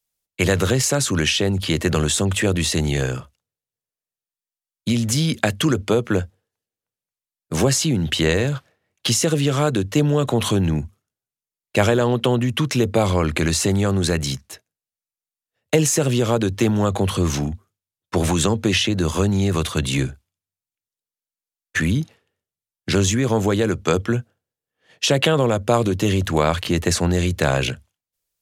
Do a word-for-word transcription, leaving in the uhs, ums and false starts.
et la dressa sous le chêne qui était dans le sanctuaire du Seigneur. Il dit à tout le peuple, « Voici une pierre qui servira de témoin contre nous, car elle a entendu toutes les paroles que le Seigneur nous a dites. Elle servira de témoin contre vous, pour vous empêcher de renier votre Dieu. » Puis, Josué renvoya le peuple, chacun dans la part de territoire qui était son héritage.